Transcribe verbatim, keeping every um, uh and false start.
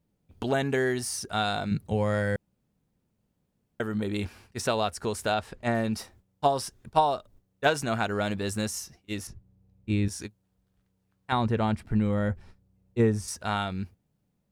blenders um, or whatever, maybe. They sell lots of cool stuff. And Paul's Paul does know how to run a business. He's he's a talented entrepreneur. Is um,